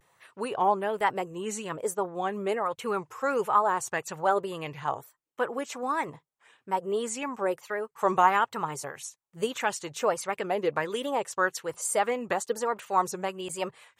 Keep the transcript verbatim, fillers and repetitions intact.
We all know that magnesium is the one mineral to improve all aspects of well-being and health. But which one? Magnesium Breakthrough from Bioptimizers, the trusted choice recommended by leading experts with seven best-absorbed forms of magnesium